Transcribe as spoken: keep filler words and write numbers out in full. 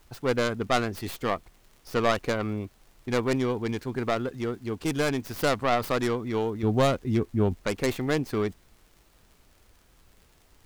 that's where the the balance is struck. So like um you know when you're when you're talking about l- your your kid learning to surf right outside your your your work your your vacation rental, it,